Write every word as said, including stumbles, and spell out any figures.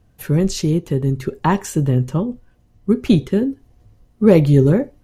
differentiated into accidental, repeated, regular,